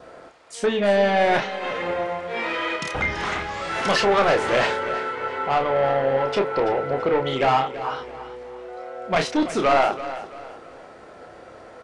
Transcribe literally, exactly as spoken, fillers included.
ついねまあしょうがないですね。あのー、ちょっと目論見みがまあ一つは